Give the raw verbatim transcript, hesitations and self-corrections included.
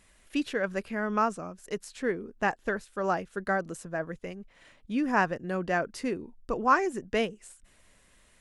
feature of the Karamazovs, it's true, that thirst for life regardless of everything. You have it, no doubt, too. But why is it base?